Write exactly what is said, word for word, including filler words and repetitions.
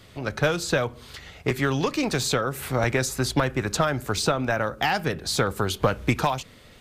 on the coast. So if you're looking to surf, I guess this might be the time for some that are avid surfers, but be cautious.